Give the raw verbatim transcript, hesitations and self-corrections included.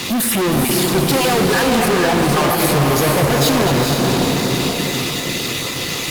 Um filme, o que é o grande vilão dos nossos filmes? É o Palpatine.